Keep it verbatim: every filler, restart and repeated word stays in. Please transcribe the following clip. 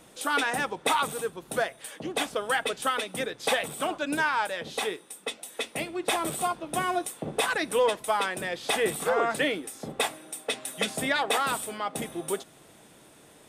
trying to have a positive effect. You just a rapper trying to get a check. Don't deny that shit. Ain't we trying to stop the violence? Why they glorifying that shit? You're a genius. You see, I ride for my people, but